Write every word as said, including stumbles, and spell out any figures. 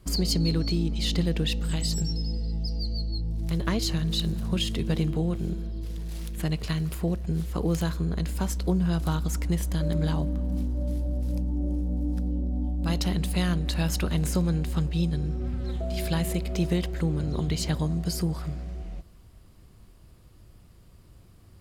Kosmische Melodie die Stille durchbrechen. Ein Eichhörnchen huscht über den Boden. Seine kleinen Pfoten verursachen ein fast unhörbares Knistern im Laub. Weiter entfernt hörst du ein Summen von Bienen, die fleißig die Wildblumen um dich herum besuchen.